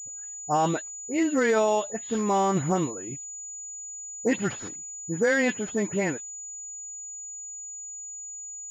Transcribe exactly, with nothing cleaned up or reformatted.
Um, Israel Etziman Hunley, interesting. He's a very interesting candidate.